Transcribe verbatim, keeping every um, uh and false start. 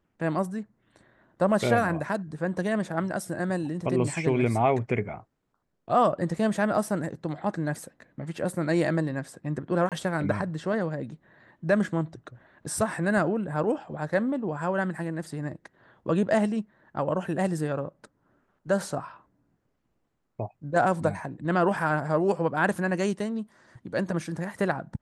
فاهم قصدي؟ طالما تشتغل فاهم عند اه. حد فانت كده مش عامل اصلا امل ان انت تبني تخلص حاجه شغل معاه لنفسك. وترجع. اه انت كده مش عامل اصلا طموحات لنفسك، مفيش اصلا اي امل لنفسك، انت بتقول هروح اشتغل عند تمام. حد شويه وهاجي. ده مش منطق. الصح ان انا اقول هروح وهكمل وهحاول اعمل حاجه لنفسي هناك، واجيب اهلي او اروح لاهلي زيارات. ده الصح. صح. ده افضل تمام. حل. انما اروح هروح وببقى عارف ان انا جاي تاني، يبقى انت مش انت رايح تلعب.